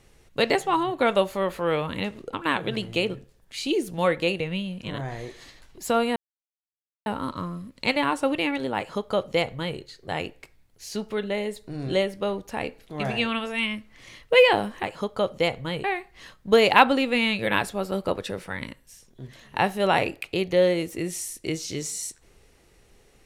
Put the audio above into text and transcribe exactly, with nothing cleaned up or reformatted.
But that's my homegirl though, for for real. And if, I'm not really mm-hmm. gay. She's more gay than me, you know. Right. So yeah. Uh uh. And then also we didn't really like hook up that much, like super les mm. lesbo type. Right. If you get what I'm saying. But yeah, like hook up that much. But I believe in you're not supposed to hook up with your friends. Mm-hmm. I feel like it does. It's it's just